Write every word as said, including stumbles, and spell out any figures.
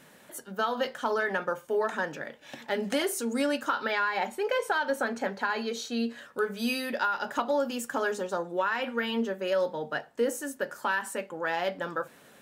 It's Velvet Color number four hundred, and this really caught my eye. I think I saw this on Temptalia. She reviewed uh, a couple of these colors. There's a wide range available, but this is the classic red number